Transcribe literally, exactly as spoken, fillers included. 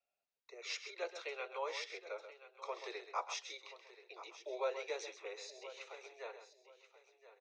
Der Spielertrainer Neuschnitter konnte den Abstieg in die Oberliga Südwest nicht verhindern.